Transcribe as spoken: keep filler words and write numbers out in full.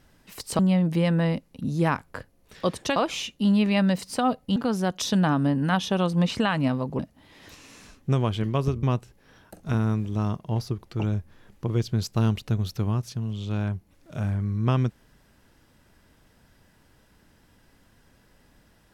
w co nie wiemy jak. Od czegoś i nie wiemy w co i go zaczynamy. Nasze rozmyślania w ogóle. No właśnie, bardzo temat e, dla osób, które powiedzmy stają przed taką sytuacją, że e, mamy